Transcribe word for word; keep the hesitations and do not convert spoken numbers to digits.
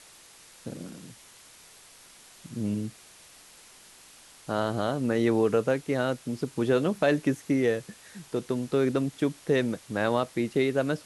हाँ। हम्म, हाँ हाँ, मैं ये बोल रहा था कि हाँ तुमसे पूछा था ना फाइल किसकी है, तो तुम तो एकदम चुप थे, मैं मैं वहां पीछे ही था, मैं